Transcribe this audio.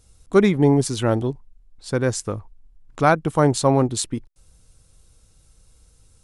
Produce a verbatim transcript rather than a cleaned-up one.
"Good evening, Missus Randall," said Esther, glad to find someone to speak.